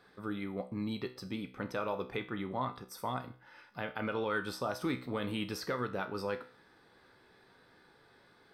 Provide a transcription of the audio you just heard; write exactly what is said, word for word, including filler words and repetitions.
whatever you need it to be. Print out all the paper you want. It's fine. I, I met a lawyer just last week when he discovered that was like,